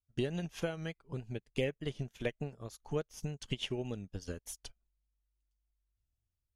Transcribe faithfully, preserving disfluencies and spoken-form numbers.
birnenförmig und mit gelblichen Flecken aus kurzen Trichomen besetzt.